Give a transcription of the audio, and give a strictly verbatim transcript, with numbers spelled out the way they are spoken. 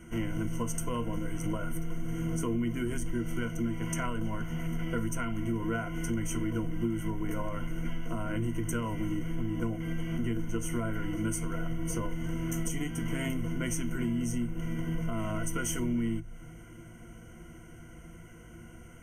and then plus twelve on there he's left. So when we do his groups, we have to make a tally mark every time we do a rap to make sure we don't lose where we are. Uh, and he can tell when you, when you don't get it just right or you miss a rap. So it's unique to Ping, makes it pretty easy, uh, especially when we